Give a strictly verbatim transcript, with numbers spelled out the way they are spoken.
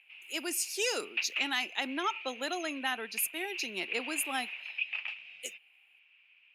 it was huge. And I, I'm not belittling that or disparaging it. It was like,